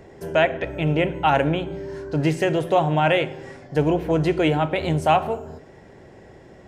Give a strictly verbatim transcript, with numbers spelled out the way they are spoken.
respect Indian army, तो जिससे दोस्तों हमारे जगरू फौजी को यहाँ पे इंसाफ